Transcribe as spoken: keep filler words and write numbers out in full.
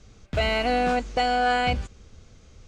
Better with the lights.